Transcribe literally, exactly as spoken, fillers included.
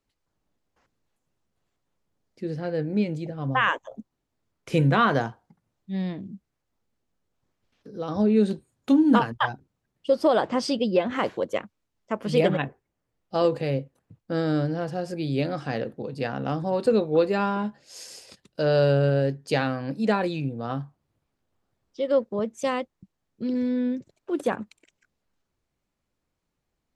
就是它的面积大吗？大的。挺大的。嗯，然后又是东南的。说错了，它是一个沿海国家，它不是一个沿海。OK，嗯，那它是个沿海的国家，然后这个国家，呃，讲意大利语吗？这个国家，嗯，不讲。